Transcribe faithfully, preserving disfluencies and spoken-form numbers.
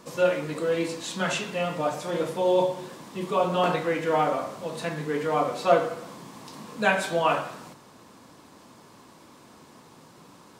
thirty degrees, smash it down by three or four, you've got a nine degree driver or ten degree driver. So that's why